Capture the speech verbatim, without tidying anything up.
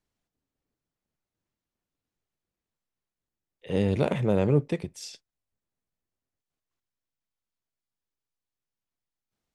آه لا، احنا هنعمله بتيكتس.